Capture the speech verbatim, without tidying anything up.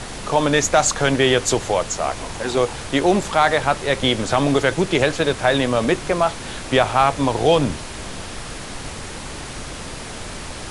gekommen ist, das können wir jetzt sofort sagen. Also die Umfrage hat ergeben, es haben ungefähr gut die Hälfte der Teilnehmer mitgemacht, wir haben rund